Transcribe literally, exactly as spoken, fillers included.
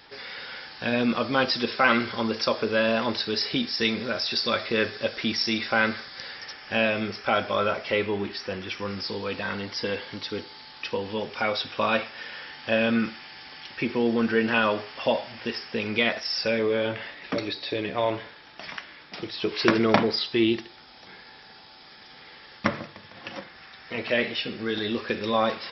Um, I've mounted a fan on the top of there onto a heatsink. That's just like a, a P C fan. Um, it's powered by that cable, which then just runs all the way down into, into a twelve volt power supply. Um, people are wondering how hot this thing gets, so uh, if I just turn it on, put it up to the normal speed. Okay, you shouldn't really look at the light.